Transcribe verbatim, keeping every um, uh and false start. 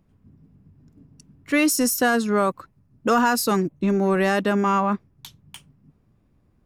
Three Sisters Rock ɗo ha Song, Imore Adamawa.